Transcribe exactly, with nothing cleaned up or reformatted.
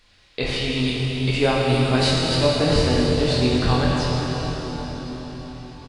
If you need, if you have any questions about this, then just leave a comment.